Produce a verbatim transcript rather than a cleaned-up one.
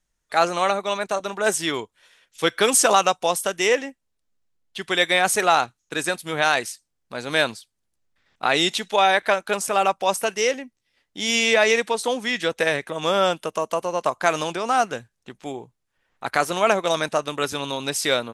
Caso não era regulamentada no Brasil. Foi cancelada a aposta dele. Tipo, ele ia ganhar, sei lá, trezentos mil reais, mais ou menos. Aí, tipo, aí ca- cancelaram a aposta dele. E aí ele postou um vídeo até reclamando, tal, tal, tal, tal, tal, tal. Cara, não deu nada. Tipo, a casa não era regulamentada no Brasil no- nesse ano.